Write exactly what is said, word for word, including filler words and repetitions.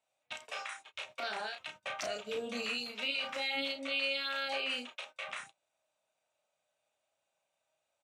पगड़ी भी पहने आई